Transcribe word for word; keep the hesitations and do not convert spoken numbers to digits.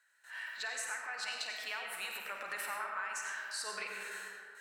já está com a gente aqui ao vivo para poder falar mais sobre